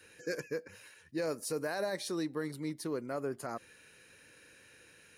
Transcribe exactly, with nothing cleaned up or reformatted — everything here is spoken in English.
Yeah, so that actually brings me to another topic.